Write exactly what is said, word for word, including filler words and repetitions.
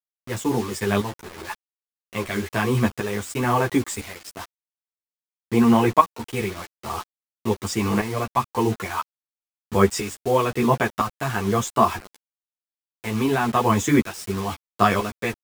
ja surullisille lopuille. Enkä yhtään ihmettele, jos sinä olet yksi heistä. Minun oli pakko kirjoittaa, mutta sinun ei ole pakko lukea. Voit siis puoleti lopettaa tähän, jos tahdot. En millään tavoin syytä sinua tai ole pettynyt.